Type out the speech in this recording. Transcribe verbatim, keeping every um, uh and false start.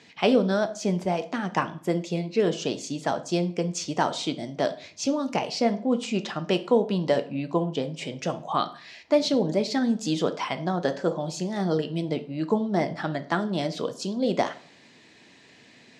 还有呢，现在大港增添热水洗澡间跟祈祷室等等，希望改善过去常被诟病的渔工人权状况。但是我们在上一集所谈到的特宏兴案里面的渔工们，他们当年所经历的